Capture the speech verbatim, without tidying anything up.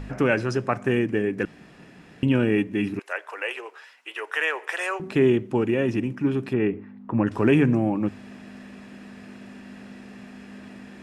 Eso hace parte del de, de niño de, de disfrutar del colegio. Y yo creo, creo que podría decir incluso que como el colegio no, no